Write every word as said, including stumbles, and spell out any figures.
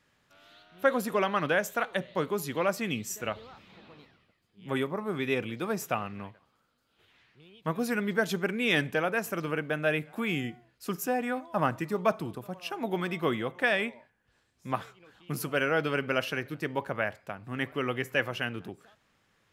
Fai così con la mano destra e poi così con la sinistra. Voglio proprio vederli, dove stanno? Ma così non mi piace per niente, la destra dovrebbe andare qui. Sul serio? Avanti, ti ho battuto, facciamo come dico io, ok? Ma un supereroe dovrebbe lasciare tutti a bocca aperta, non è quello che stai facendo tu.